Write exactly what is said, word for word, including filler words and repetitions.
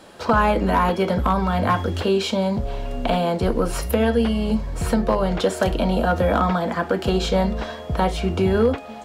applied and that I did an online application, and it was fairly simple and just like any other online application that you do.